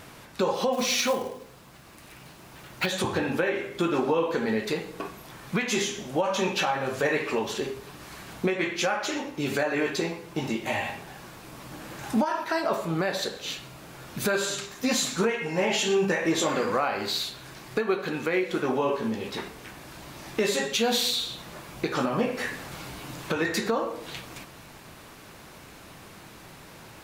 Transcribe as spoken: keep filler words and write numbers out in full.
The whole show has to convey to the world community, which is watching China very closely, maybe judging, evaluating in the end. What kind of message does this great nation that is on the rise that will convey to the world community? Is it just economic, political,